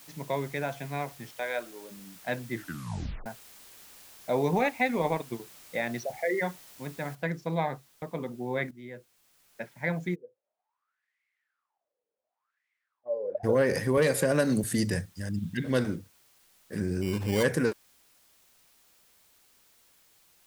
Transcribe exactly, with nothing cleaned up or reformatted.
جسم قوي كده عشان نعرف نشتغل ونأدي في أو هواية حلوة برضه، يعني صحية وأنت محتاج تطلّع الطاقة اللي جواك ديّة، بس حاجة مفيدة. هواية هواية فعلا مفيدة، يعني من أجمل الهوايات اللي